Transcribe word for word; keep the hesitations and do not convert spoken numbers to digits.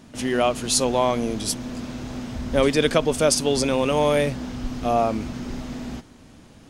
After you're out for so long, you just, you know, we did a couple of festivals in Illinois. Um,